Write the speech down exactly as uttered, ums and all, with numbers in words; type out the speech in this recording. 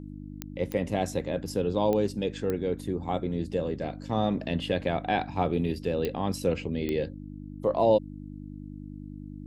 A fantastic episode as always. Make sure to go to hobby news daily dot com and check out at Hobby News Daily on social media for all